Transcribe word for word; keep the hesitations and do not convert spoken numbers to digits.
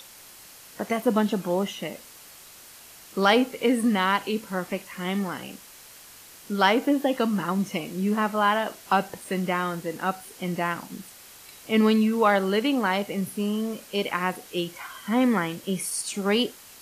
But that's a bunch of bullshit. Life is not a perfect timeline. Life is like a mountain. You have a lot of ups and downs and ups and downs. And when you are living life and seeing it as a timeline, a straight